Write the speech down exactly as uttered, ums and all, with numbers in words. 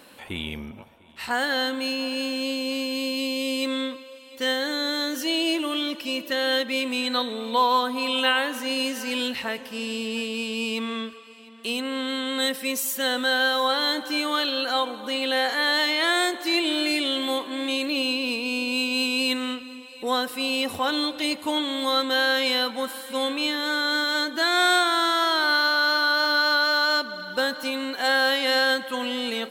حميم حميم تنزيل الكتاب من الله العزيز الحكيم إن في السماوات والأرض لآيات للمؤمنين وفي خلقكم وما يبث من دابة آيات